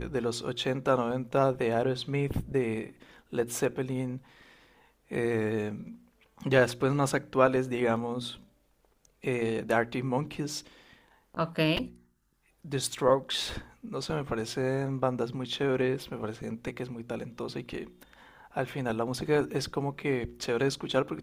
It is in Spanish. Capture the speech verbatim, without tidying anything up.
de los ochenta, noventa, de Aerosmith, de Led Zeppelin, eh, ya después más actuales, digamos, eh, de Arctic Monkeys, Ok. The Strokes. No sé, me parecen bandas muy chéveres, me parece gente que es muy talentosa y que al final la música es como que chévere de escuchar porque